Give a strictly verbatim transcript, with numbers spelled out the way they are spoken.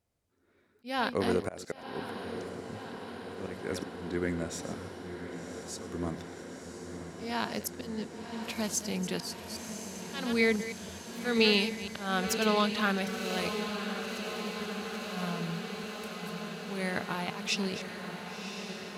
Yeah, over the and past couple of, like, as we've been doing this uh, sober month. Yeah, it's been interesting, just kind of weird for me. Um, it's been a long time, I feel like, um, where I actually